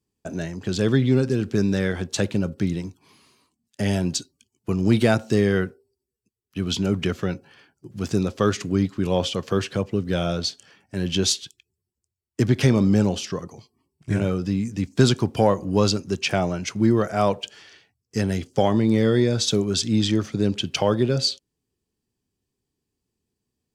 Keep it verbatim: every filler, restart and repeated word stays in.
that name because every unit that had been there had taken a beating. And when we got there, it was no different. Within the first week, we lost our first couple of guys, and it just, it became a mental struggle. Yeah. You know, the, the physical part wasn't the challenge. We were out in a farming area, so it was easier for them to target us.